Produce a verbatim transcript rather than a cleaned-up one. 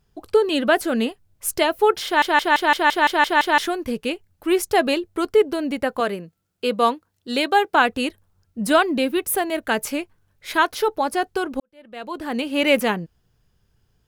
উক্ত নির্বাচনে স্ট্যাফোর্ডশায়ার আসন থেকে ক্রিস্টাবেল প্রতিদ্বন্দ্বিতা করেন এবং লেবার পার্টির জন ডেভিডসনের কাছে সাতশো পঁচাত্তর ভোটের ব্যবধানে হেরে যান।